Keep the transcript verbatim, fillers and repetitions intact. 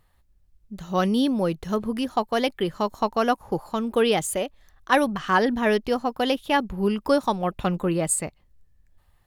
ধনী মধ্যভোগীসকলে কৃষকসকলক শোষণ কৰি আছে আৰু ভাল ভাৰতীয়সকলে সেয়া ভুলকৈ সমৰ্থন কৰি আছে।